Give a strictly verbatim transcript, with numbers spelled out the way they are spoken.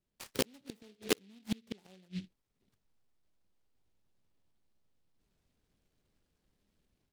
إنك زوجي ما نهاية العالم.